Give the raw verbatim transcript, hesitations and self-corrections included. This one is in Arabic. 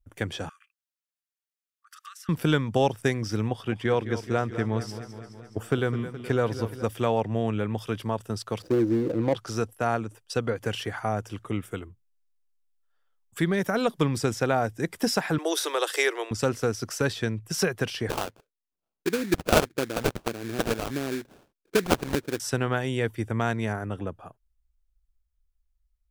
بكم شهر. وتقاسم فيلم بور ثينجز للمخرج يورغوس لانثيموس وفيلم كيلرز اوف ذا فلاور مون للمخرج مارتن سكورسيزي المركز الثالث بسبع ترشيحات لكل فيلم. فيما يتعلق بالمسلسلات، اكتسح الموسم الأخير من مسلسل سكسيشن تسع ترشيحات. إذا بدك تعرف تتابع أكثر عن هذه الأعمال، تابع المتر السينمائية في ثمانية عن أغلبها.